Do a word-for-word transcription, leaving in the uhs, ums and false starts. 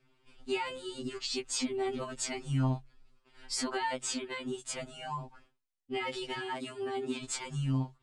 양이 육십칠만 오천이요 소가 칠만 이천이요 나귀가 육만 일천이요